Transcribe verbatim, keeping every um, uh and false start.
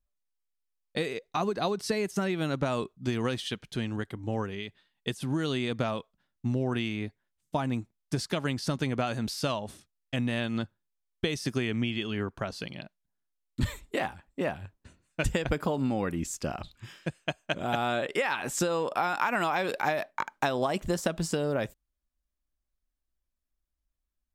It, I would I would say it's not even about the relationship between Rick and Morty. It's really about Morty finding, discovering something about himself, and then basically immediately repressing it. yeah, yeah. Typical Morty stuff. Uh, yeah, so uh, I don't know. I, I I like this episode. I